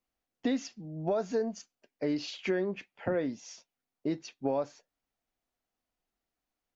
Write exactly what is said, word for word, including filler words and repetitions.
This wasn't a strange place, it was.